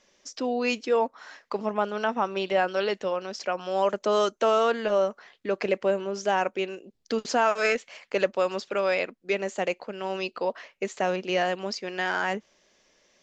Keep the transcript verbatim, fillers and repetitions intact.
tú y yo conformando una familia, dándole todo nuestro amor, todo, todo lo, lo que le podemos dar, bien, tú sabes que le podemos proveer bienestar económico, estabilidad emocional.